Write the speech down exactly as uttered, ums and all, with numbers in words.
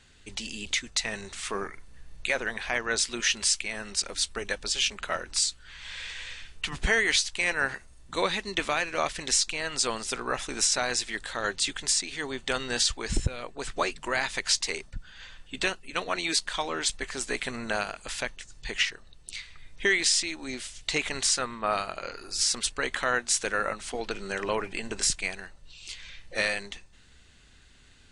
D E two ten for gathering high-resolution scans of spray deposition cards. To prepare your scanner, go ahead and divide it off into scan zones that are roughly the size of your cards. You can see here we've done this with uh, with white graphics tape. You don't you don't want to use colors because they can uh, affect the picture. Here you see we've taken some uh, some spray cards that are unfolded and they're loaded into the scanner. And